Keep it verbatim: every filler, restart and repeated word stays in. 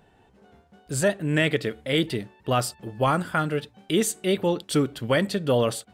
The negative eighty plus one hundred is equal to twenty dollars